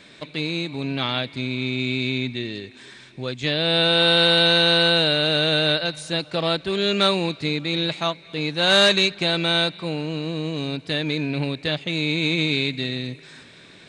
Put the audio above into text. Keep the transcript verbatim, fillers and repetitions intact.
رقيب عتيد وجاءت سكرة الموت بالحق ذلك ما كنت منه تحيد